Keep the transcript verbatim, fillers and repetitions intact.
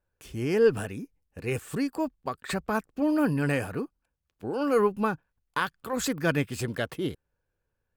खेलभरि रेफ्रीको पक्षपातपूर्ण निर्णयहरू पूर्ण रूपमा आक्रोशित गर्ने किसिमका थिए।